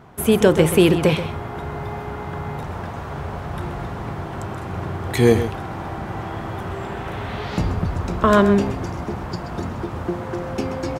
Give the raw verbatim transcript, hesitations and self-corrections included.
Necesito decirte. ¿Qué? Um,